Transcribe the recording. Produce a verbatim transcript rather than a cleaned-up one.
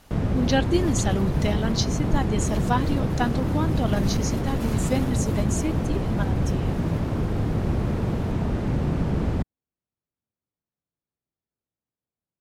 Un giardino in salute ha la necessità di essere vario tanto quanto ha la necessità di difendersi da insetti e malattie.